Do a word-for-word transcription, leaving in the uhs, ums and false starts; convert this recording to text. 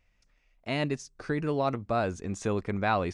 And it's created a lot of buzz in Silicon Valley.